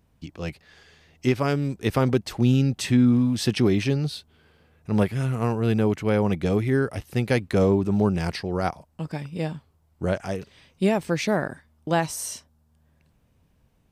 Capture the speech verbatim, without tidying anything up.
keep. Like if I'm if I'm between two situations and I'm like, I don't really know which way I want to go here, I think I go the more natural route. Okay, yeah. Right? I Yeah, for sure. Less